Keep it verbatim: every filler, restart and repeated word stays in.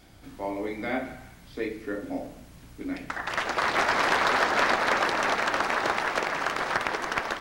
Following that, safe trip home. Good night.